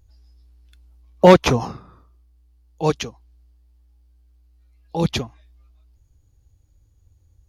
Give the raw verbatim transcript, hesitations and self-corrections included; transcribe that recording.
ocho, ocho, ocho.